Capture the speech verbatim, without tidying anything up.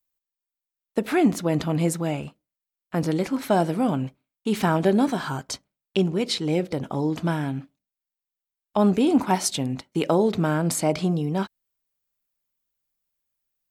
The prince went on his way, and a little further on he found another hut, in which lived an old man. On being questioned, the old man said he knew nothing.